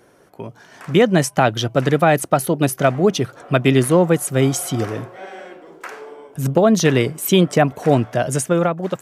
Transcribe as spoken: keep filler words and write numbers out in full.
Бедность также подрывает способность рабочих мобилизовывать свои силы. С Бонджели Синтия Мхонта за свою работу